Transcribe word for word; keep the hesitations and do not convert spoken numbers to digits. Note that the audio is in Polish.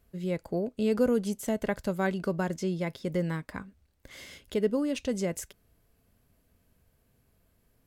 wieku jego rodzice traktowali go bardziej jak jedynaka. Kiedy był jeszcze dzieckiem,